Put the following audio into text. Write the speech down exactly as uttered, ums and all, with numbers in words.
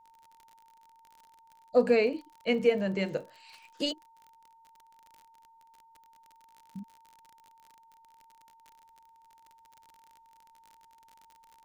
Ok, entiendo, entiendo. Y